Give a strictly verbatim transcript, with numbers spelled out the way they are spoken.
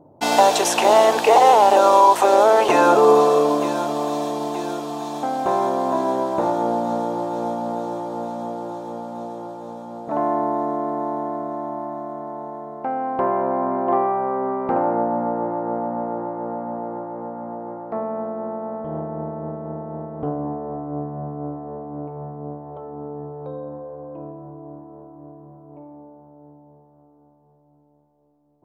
I just can't get over you.